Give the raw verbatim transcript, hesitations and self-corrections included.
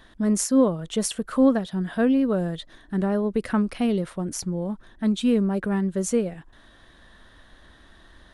Mansour, just recall that unholy word, and I will become caliph once more, and you my Grand Vizier."